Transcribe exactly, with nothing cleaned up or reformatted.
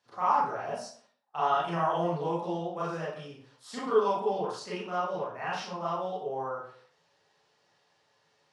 progress uh, in our own local, whether that be super local or state level or national level or